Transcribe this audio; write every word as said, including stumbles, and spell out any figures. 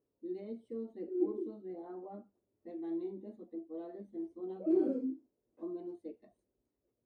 lechos, recursos de agua permanentes o temporales en zonas más o menos secas.